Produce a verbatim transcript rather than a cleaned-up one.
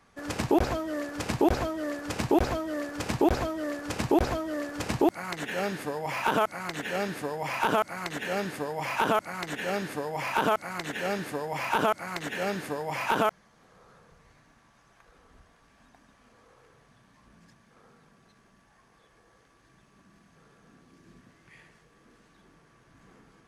I'm done for a while. I'm done for a while. I'm done for a while. I'm done for a while. I'm done for a while. I'm done for a while.